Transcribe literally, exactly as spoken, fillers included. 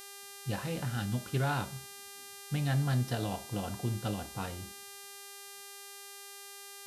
อย่าให้อาหารนกพิราบไม่งั้นมันจะหลอกหลอนคุณตลอดไป